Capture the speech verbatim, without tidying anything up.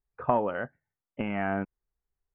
color, and